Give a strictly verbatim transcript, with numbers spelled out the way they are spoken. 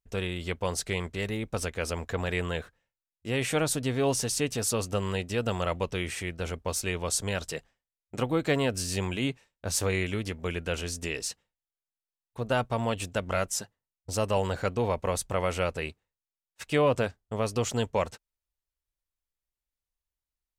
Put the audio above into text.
территории Японской империи по заказам Комариных. Я еще раз удивился сети, созданной дедом и работающей даже после его смерти. Другой конец Земли, а свои люди были даже здесь. «Куда помочь добраться?» — задал на ходу вопрос провожатый. «В Киото, воздушный порт».